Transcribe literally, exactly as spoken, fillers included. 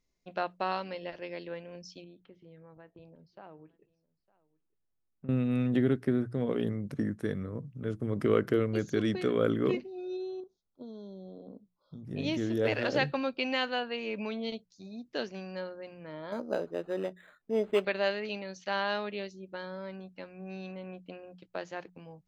Mi papá me la regaló en un C D que se llamaba Dinosaurios. Mm, yo creo que eso es como bien triste, ¿no? No es como que va a caer un Es meteorito o súper algo triste. y Y tienen que es súper, o sea, viajar. como que nada de muñequitos ni nada de nada. O sea, solo de verdad de dinosaurios y van y caminan y tienen que pasar como